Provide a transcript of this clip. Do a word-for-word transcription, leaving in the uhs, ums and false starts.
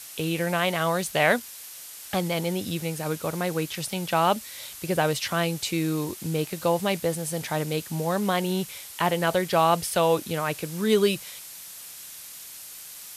eight or nine hours there. And then in the evenings, I would go to my waitressing job because I was trying to make a go of my business and try to make more money at another job. So, you know, I could really